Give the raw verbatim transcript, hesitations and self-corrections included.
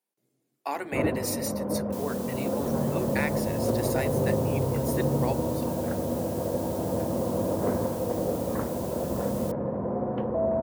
Automated assisted support enables remote access to sites that need instant problem solving.